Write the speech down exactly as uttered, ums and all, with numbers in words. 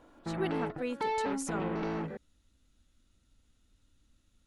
She would have breathed it to his soul.